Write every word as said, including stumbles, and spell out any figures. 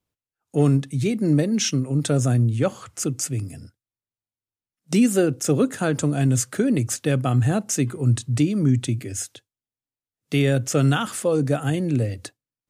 und jeden Menschen unter sein Joch zu zwingen. Diese Zurückhaltung eines Königs, der barmherzig und demütig ist, der zur Nachfolge einlädt,